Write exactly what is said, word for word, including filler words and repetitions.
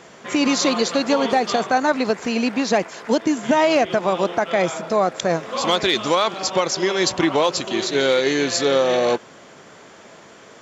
решение, что делать дальше, останавливаться или бежать. Вот из-за этого вот такая ситуация. Смотри, два спортсмена из Прибалтики, из... из